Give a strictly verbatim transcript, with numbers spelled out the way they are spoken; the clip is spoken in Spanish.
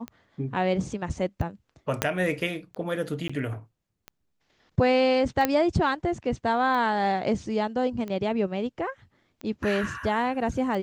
a ver si me aceptan. Contame de qué, cómo era tu título. Pues te había dicho antes que estaba estudiando ingeniería biomédica y pues ya gracias a